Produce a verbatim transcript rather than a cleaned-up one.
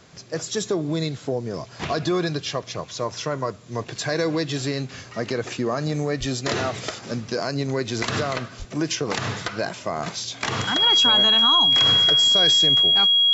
It's just a winning formula. I do it in the chop chop. So I'll throw my, my potato wedges in. I get a few onion wedges now, and the onion wedges are done literally that fast. I'm going to try right. that at home. It's so simple. Okay.